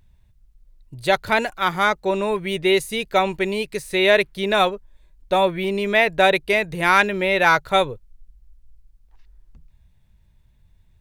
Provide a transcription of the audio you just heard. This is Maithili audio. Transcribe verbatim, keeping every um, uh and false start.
जखन अहाँ कोनो विदेशी कम्पनीक शेयर कीनब तँ विनिमय दरकेँ ध्यानमे राखब।